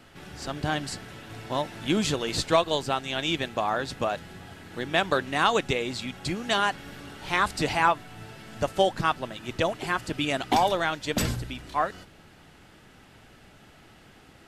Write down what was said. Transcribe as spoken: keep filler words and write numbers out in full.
Sometimes, well, usually struggles on the uneven bars, but remember, nowadays you do not have to have the full complement. You don't have to be an all-around gymnast to be part